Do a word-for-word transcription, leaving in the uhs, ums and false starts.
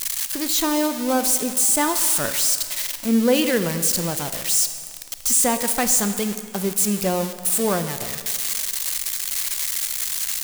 For the child loves itself first, and later learns to love others, to sacrifice something of its ego for another.